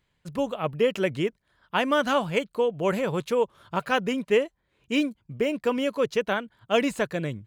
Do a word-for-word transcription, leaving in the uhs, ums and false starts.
Passbook update ᱞᱟᱹᱜᱤᱫ ᱟᱭᱢᱟ ᱫᱷᱟᱣ ᱦᱮᱡ ᱠᱚ ᱵᱚᱲᱦᱮ ᱦᱚᱪᱚ ᱟᱠᱟᱫᱤᱧ ᱛᱮ ᱤᱧ ᱵᱮᱝᱠ ᱠᱟᱹᱢᱤᱭᱟᱹ ᱠᱚ ᱪᱮᱛᱟᱱ ᱟᱹᱲᱤᱥ ᱟᱠᱟᱱᱟᱧ ᱾